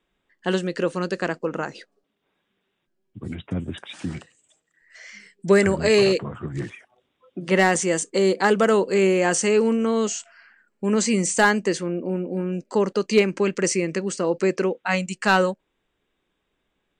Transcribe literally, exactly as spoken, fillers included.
a los micrófonos de Caracol Radio. Buenas tardes, Cristina. Bueno, eh, gracias. Eh, Álvaro, eh, hace unos, unos instantes, un, un, un corto tiempo, el presidente Gustavo Petro ha indicado